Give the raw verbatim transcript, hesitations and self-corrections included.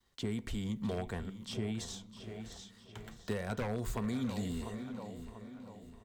J P Morgan Chase. Det er dog formentlig